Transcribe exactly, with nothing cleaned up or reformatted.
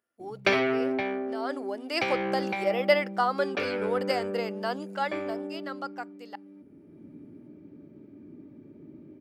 ಓ ದೇವ್ರೇ! ನಾನ್ ಒಂದೇ ಹೊತ್ತಲ್ ಎರಡೆರಡ್ common bill ನೋಡ್ದೆ ಅಂದ್ರೆ ನನ್ ಕಣ್ ನಂಗೆ ನಂಬಕ್ಕಾಗ್ತಿಲ್ಲ.